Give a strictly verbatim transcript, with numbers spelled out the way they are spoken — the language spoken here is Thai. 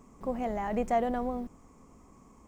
กูเห็นแล้วดีใจด้วยนะมึง